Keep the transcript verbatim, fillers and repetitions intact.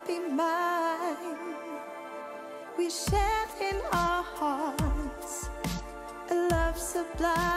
be mine. We shared in our hearts a love sublime.